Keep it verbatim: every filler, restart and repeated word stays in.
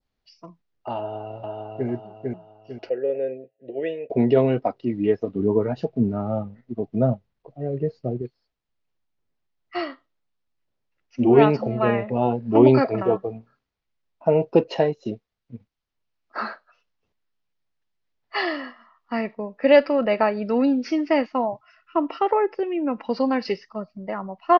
없어. 그, 그, 아, 그 결론은 노인 공경을 받기 위해서 노력을 하셨구나. 이거구나. 아, 알겠어, 알겠어. 뭐야, 노인 정말 공경과 노인 화목하구나. 공격은 한 끗 차이지. 음, 아이고, 그래도 내가 이 노인 신세에서 한 팔 월쯤이면 벗어날 수 있을 것 같은데, 아마